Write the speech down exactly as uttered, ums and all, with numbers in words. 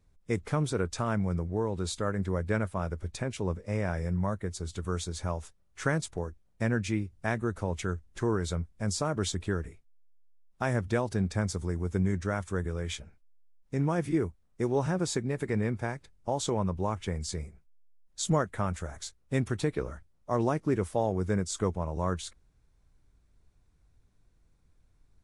It comes at a time when the world is starting to identify the potential of A I in markets as diverse as health, transport, energy, agriculture, tourism, and cybersecurity. I have dealt intensively with the new draft regulation. In my view, it will have a significant impact, also on the blockchain scene. Smart contracts, in particular, are likely to fall within its scope on a large scale.